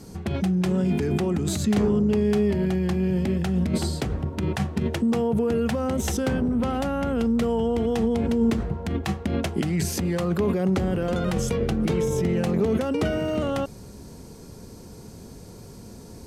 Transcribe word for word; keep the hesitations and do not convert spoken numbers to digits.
No hay devoluciones, no vuelvas en vano. Y si algo ganaras, y si algo ganaras.